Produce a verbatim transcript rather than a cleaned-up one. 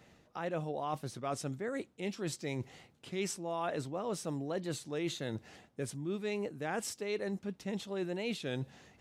Idaho office about some very interesting case law as well as some legislation that's moving that state and potentially the nation